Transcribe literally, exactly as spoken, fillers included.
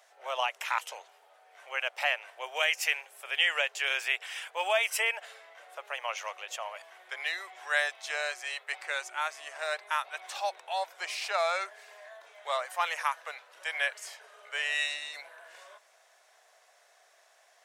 We're like cattle. We're in a pen. We're waiting for the new red jersey. We're waiting for Primož Roglič, aren't we? The new red jersey, because as you heard at the top of the show, well, it finally happened, didn't it? The